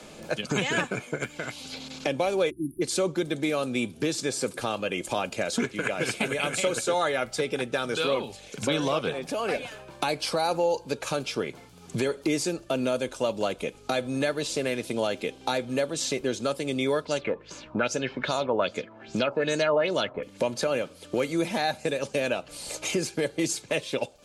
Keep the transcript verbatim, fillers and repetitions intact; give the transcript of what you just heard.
Yeah. And by the way, it's so good to be on the Business of Comedy podcast with you guys. I mean, I'm so sorry I've taken it down this no, road. We love it. I'm telling you, I travel the country. There isn't another club like it. I've never seen anything like it. I've never seen, there's nothing in New York like it. Nothing in Chicago like it. Nothing in L A like it. But I'm telling you, what you have in Atlanta is very special.